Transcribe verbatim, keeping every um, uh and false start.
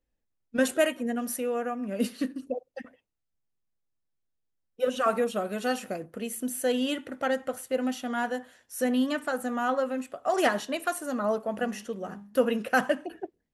Mas espera que ainda não me saiu o Euromilhões. Eu jogo, eu jogo, eu já joguei. Por isso, se me sair, prepara-te para receber uma chamada. Susaninha, faz a mala, vamos para... Aliás, nem faças a mala, compramos tudo lá. Estou a brincar.